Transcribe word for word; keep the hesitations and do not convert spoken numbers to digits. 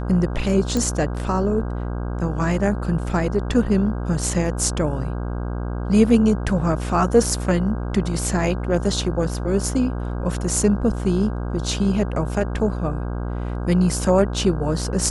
In the pages that followed, the writer confided to him her sad story, leaving it to her father's friend to decide whether she was worthy of the sympathy which he had offered to her when he thought she was a